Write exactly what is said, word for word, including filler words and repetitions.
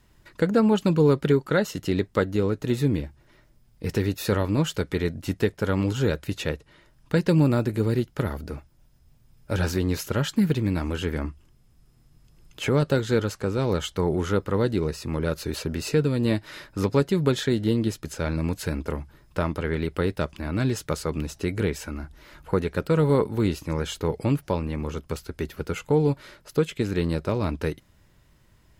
когда можно было приукрасить или подделать резюме. Это ведь все равно, что перед детектором лжи отвечать, поэтому надо говорить правду. Разве не в страшные времена мы живем? Чуа также рассказала, что уже проводила симуляцию собеседования, заплатив большие деньги специальному центру. Там провели поэтапный анализ способностей Грейсона, в ходе которого выяснилось, что он вполне может поступить в эту школу с точки зрения таланта